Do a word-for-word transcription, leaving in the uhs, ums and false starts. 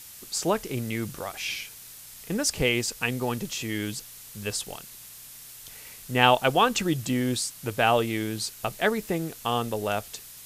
select a new brush. In this case, I'm going to choose this one. Now, I want to reduce the values of everything on the left